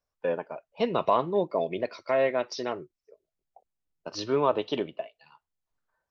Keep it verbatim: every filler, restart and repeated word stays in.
て、なんか変な万能感をみんな抱えがちなんですよ。自分はできるみたいな。